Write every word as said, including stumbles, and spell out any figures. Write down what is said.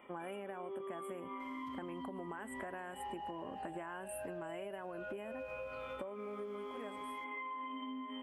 madera, otro que hace también como máscaras, tipo talladas en madera o en piedra. Todos muy, muy curiosos.